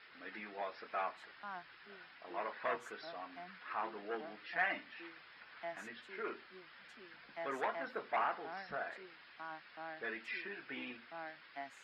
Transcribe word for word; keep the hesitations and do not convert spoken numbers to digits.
maybe it was about a lot of focus on how the world will change. And it's true. But what does the Bible say? That it should be